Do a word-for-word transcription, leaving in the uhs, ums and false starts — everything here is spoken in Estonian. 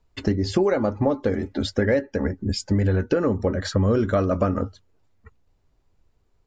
ühtegi suuremat motoüritust ega ettevõtmist, millele Tõnu poleks oma õlga alla pannud.